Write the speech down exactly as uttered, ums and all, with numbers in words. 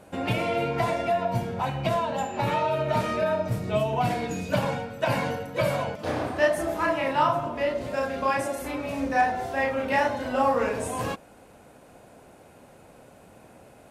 That's so funny. I laughed a bit because the boys are singing that they will get the laurels.